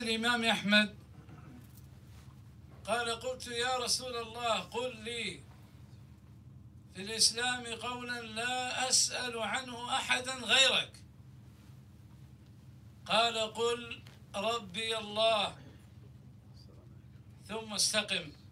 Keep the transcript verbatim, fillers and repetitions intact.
الإمام أحمد قال: قلت يا رسول الله قل لي في الإسلام قولا لا أسأل عنه أحدا غيرك. قال: قل ربي الله ثم استقم.